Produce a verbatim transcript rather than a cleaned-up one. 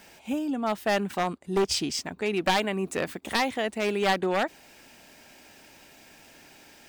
helemaal fan van litchis. Nou kun je die bijna niet uh, verkrijgen het hele jaar door.